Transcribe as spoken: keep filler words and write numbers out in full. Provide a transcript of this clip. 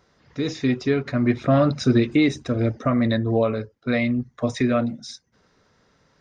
This feature can be found to the east of the prominent walled plain Posidonius.